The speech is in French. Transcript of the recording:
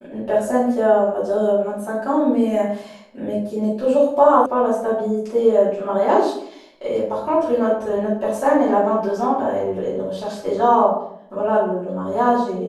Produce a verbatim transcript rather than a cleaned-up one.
une personne qui a, on va dire, vingt-cinq ans, mais, euh, mais qui n'est toujours pas, pas la stabilité euh, du mariage. Et par contre, une autre, une autre personne, elle a vingt-deux ans, bah, elle, elle recherche déjà voilà, le, le mariage et